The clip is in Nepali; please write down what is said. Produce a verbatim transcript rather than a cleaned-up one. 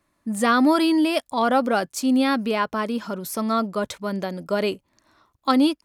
जामोरिनले अरब र चिनियाँ व्यापारीहरूसँग गठबन्धन गरे अनि